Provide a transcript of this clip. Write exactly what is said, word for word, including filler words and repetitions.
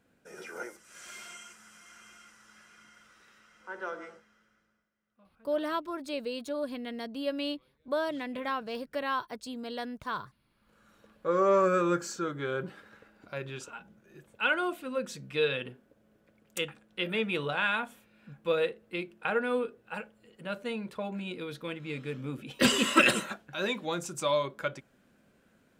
That's right. Hi, doggy. Kolhapur जे वेझो हिन नदीअ में ॿ नंढड़ा वहिकरा अची मिलन था। Oh, that looks so good. I just I, I don't know if it looks good. It it made me laugh, but it I don't know I, nothing told me it was going to be a good movie. I think once it's all cut together.